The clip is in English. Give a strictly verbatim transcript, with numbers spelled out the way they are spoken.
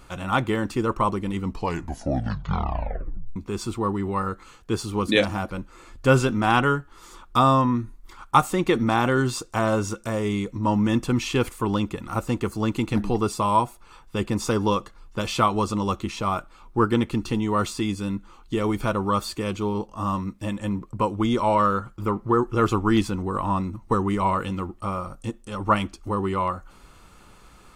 And I guarantee they're probably going to even play it before they do. This is where we were. This is what's yeah. going to happen. Does it matter? Um, I think it matters as a momentum shift for Lincoln. I think if Lincoln can pull this off, they can say, look, that shot wasn't a lucky shot. We're going to continue our season. Yeah, we've had a rough schedule, um, and, and but we are the we're, there's a reason we're on where we are in the uh, ranked where we are.